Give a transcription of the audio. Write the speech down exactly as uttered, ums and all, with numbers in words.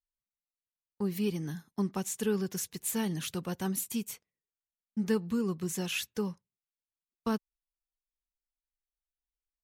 Уверена, он подстроил это специально, чтобы отомстить. Да было бы за что. Под...